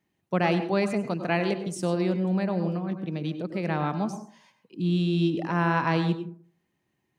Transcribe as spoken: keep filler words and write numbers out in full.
Por ahí puedes encontrar el episodio número uno, el primerito que grabamos, y uh, ahí